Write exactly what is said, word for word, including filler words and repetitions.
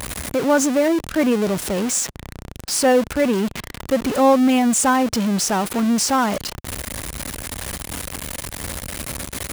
It was a very pretty little face, so pretty that the old man sighed to himself when he saw it.